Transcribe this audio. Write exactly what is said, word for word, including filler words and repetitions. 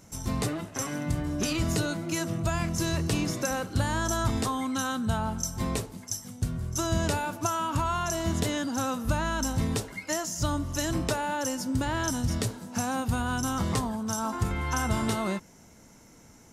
He took it back to East Atlanta, oh na na. But half my heart is in Havana. There's something about his manners, Havana, oh now. I don't know if